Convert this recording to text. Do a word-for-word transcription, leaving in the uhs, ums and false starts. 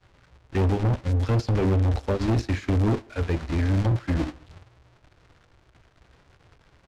Les Romains ont vraisemblablement croisé ces chevaux avec des juments plus lourds.